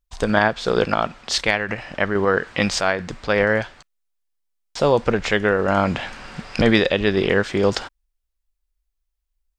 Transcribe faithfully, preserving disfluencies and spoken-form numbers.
the map so they're not scattered everywhere inside the play area. So we'll put a trigger around maybe the edge of the airfield.